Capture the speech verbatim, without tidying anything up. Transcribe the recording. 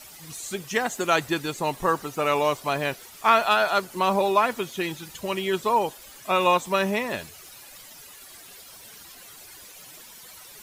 suggest that I did this on purpose, that I lost my hand. I, I, I my whole life has changed. At twenty years old, I lost my hand.